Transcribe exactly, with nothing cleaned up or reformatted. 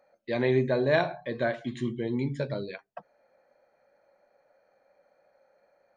janari taldea eta itzulpengintza taldea.